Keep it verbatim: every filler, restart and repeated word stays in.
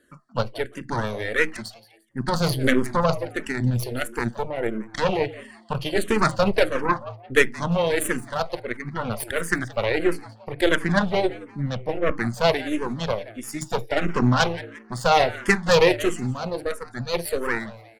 cualquier tipo de derechos. Entonces me gustó bastante que mencionaste el tema del cole, porque yo estoy bastante a favor de cómo es el trato, por ejemplo, en las cárceles para ellos, porque al final yo me pongo a pensar y digo, mira, hiciste tanto mal, o sea, ¿qué derechos humanos vas a tener sobre